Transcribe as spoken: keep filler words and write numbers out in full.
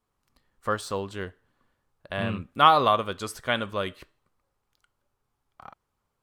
First Soldier. Um, mm. Not a lot of it, just to kind of like...